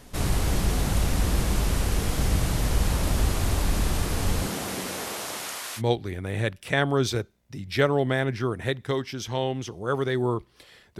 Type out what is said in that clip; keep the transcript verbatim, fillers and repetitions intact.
Remotely, and they had cameras at the general manager and head coaches' homes or wherever they were